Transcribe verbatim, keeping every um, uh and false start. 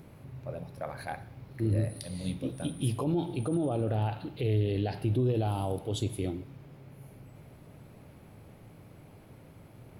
podemos trabajar. Uh-huh. Es, es muy importante. ¿Y, y, cómo, y cómo valora eh, la actitud de la oposición?